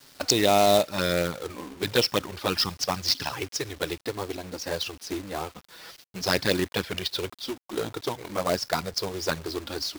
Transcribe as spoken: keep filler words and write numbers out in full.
hatte ja äh, einen Wintersportunfall schon zwanzig dreizehn, überlegt ihr mal, wie lange das her ist, schon zehn Jahre. Und seither lebt er völlig zurückgezogen und man weiß gar nicht so, wie sein Gesundheitszustand